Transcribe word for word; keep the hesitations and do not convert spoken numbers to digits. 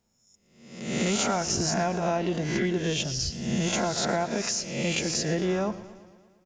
Matrox is now divided in three divisions: Matrox Graphics, Matrix Video,